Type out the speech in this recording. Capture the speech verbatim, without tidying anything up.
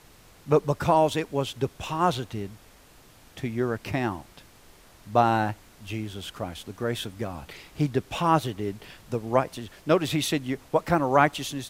but because it was deposited to your account by Jesus Christ, the grace of God. He deposited the righteousness. Notice he said, you, what kind of righteousness